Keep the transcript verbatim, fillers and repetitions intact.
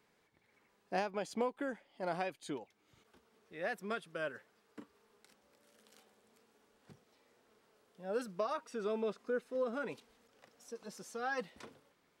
I have my smoker and a hive tool. See, that's much better. Now this box is almost clear full of honey. Set this aside.